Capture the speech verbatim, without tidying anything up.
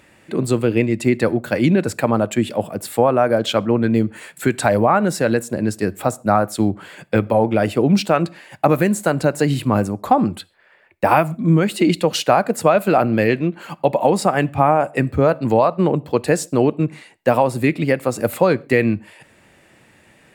und Souveränität der Ukraine. Das kann man natürlich auch als Vorlage, als Schablone nehmen für Taiwan. Ist ja letzten Endes der fast nahezu äh, baugleiche Umstand. Aber wenn es dann tatsächlich mal so kommt, da möchte ich doch starke Zweifel anmelden, ob außer ein paar empörten Worten und Protestnoten daraus wirklich etwas erfolgt. Denn